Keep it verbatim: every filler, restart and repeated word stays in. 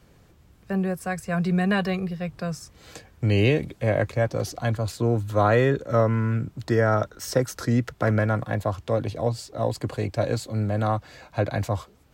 Wenn du jetzt sagst, ja, und die Männer denken direkt das. Nee, er erklärt das einfach so, weil ähm, der Sextrieb bei Männern einfach deutlich aus, ausgeprägter ist und Männer halt einfach